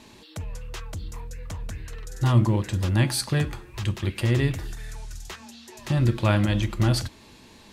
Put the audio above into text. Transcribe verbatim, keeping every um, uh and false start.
Now go to the next clip, duplicate it and apply magic mask.